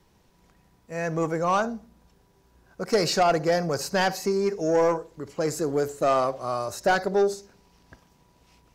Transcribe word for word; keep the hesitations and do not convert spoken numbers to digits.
And moving on. Okay, shot again with Snapseed or replace it with uh, uh, Stackables.